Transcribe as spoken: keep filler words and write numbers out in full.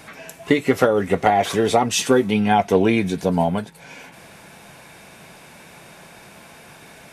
picofarad capacitors. I'm straightening out the leads at the moment.